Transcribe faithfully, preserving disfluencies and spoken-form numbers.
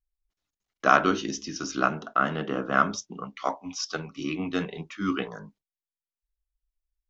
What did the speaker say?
Dadurch ist dieses Land eine der wärmsten und trockensten Gegenden in Thüringen.